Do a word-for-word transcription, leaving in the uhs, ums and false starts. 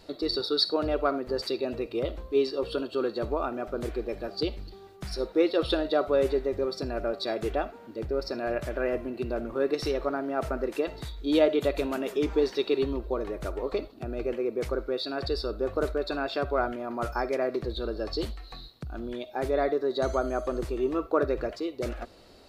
তো সুইচ করে নেওয়ার পর আমি জাস্ট এখান থেকে পেজ অপশনে চলে যাব, আমি আপনাদেরকে দেখাচ্ছি। সো পেজ অপশনে যাবো, এই যে দেখতে পাচ্ছেন এটা হচ্ছে আইডিটা, দেখতে পাচ্ছেন এটার অ্যাডমিন কিন্তু আমি হয়ে গেছি। এখন আমি আপনাদেরকে এই আইডিটাকে মানে এই পেজ থেকে রিমুভ করে দেখাবো। ওকে, আমি এখান থেকে ব্যাক করে পেছনে আসছি। সো ব্যাক করে পেছনে আসার পর আমি আমার আগের আইডিতে চলে যাচ্ছি। আমি আগের আইডিতে যাবো, আমি আপনাদেরকে রিমুভ করে দেখাচ্ছি। দেন